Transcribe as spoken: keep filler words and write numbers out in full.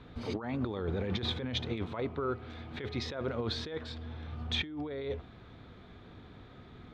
Wrangler that I just finished a Viper fifty-seven oh six two-way